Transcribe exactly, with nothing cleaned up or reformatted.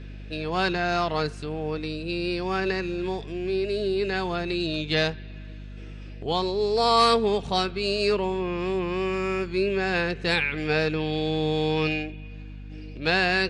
ولا رسوله ولا المؤمنين وليجة والله خبير بما تعملون. ما